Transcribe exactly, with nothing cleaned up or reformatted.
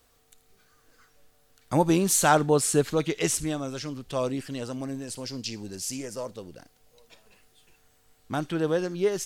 اما به این سرباز صفرا که اسمی هم ازشون تو تاریخ نیست، اصلا ما نمیدونیم اسمشون چی بوده، سی هزار تا بودن. من تو روایتم یه